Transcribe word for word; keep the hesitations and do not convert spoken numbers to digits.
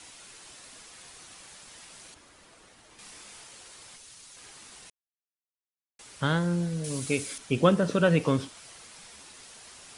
Ah, ok. ¿Y cuántas horas de cons-